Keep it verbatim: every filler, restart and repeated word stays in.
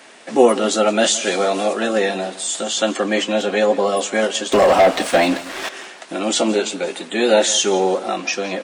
board? Is there a mystery? Well, not really, and it's, this information is available elsewhere. It's just a little hard to find. I know somebody that's about to do this, so I'm showing it